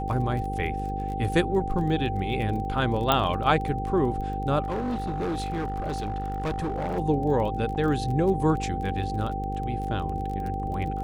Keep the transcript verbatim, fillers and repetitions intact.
by my faith. If it were permitted me, and time allowed, I could prove, not only to those here present, but to all the world, that there is no virtue that is not to be found in a duenna.